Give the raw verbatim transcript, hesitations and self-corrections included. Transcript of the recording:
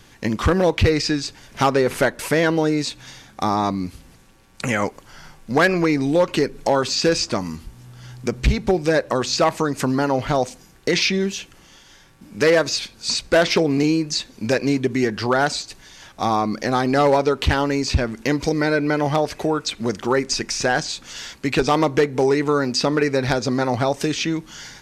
in criminal cases, how they affect families. Um, you know, when we look at our system, the people that are suffering from mental health issues, they have s- special needs that need to be addressed. Um, and I know other counties have implemented mental health courts with great success, because I'm a big believer in somebody that has a mental health issue.